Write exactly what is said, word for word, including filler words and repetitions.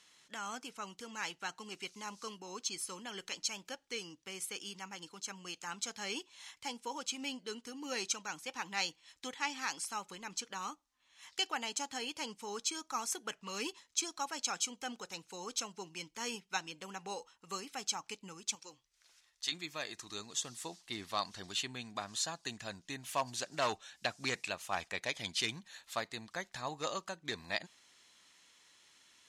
Đó thì Phòng Thương mại và Công nghiệp Việt Nam công bố chỉ số năng lực cạnh tranh cấp tỉnh P C I năm hai không một tám cho thấy thành phố Hồ Chí Minh đứng thứ mười trong bảng xếp hạng này, tụt hai hạng so với năm trước đó. Kết quả này cho thấy thành phố chưa có sức bật mới, chưa có vai trò trung tâm của thành phố trong vùng miền Tây và miền Đông Nam Bộ với vai trò kết nối trong vùng. Chính vì vậy, Thủ tướng Nguyễn Xuân Phúc kỳ vọng Thành phố Hồ Chí Minh bám sát tinh thần tiên phong dẫn đầu, đặc biệt là phải cải cách hành chính, phải tìm cách tháo gỡ các điểm nghẽn.